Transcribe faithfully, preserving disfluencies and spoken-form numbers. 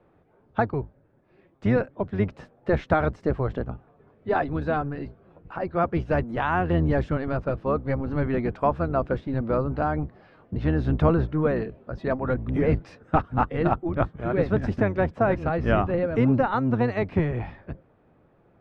Heiko, dir obliegt der Start der Vorstellung. Ja, ich muss sagen, ich, Heiko habe ich seit Jahren ja schon immer verfolgt. Wir haben uns immer wieder getroffen auf verschiedenen Börsentagen. Und ich finde es ein tolles Duell, was wir haben, oder Duett. Duell und ja, Duett. Das wird sich dann gleich zeigen. Das heißt, ja. In der anderen Ecke.